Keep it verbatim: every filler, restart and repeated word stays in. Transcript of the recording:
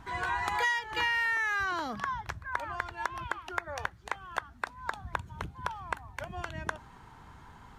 Good girl. Come on, Emma, good girl. Come on, Emma.